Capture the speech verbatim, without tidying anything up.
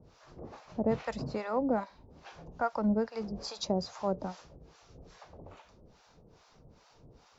Рэпер Серега. Как он выглядит сейчас? Фото.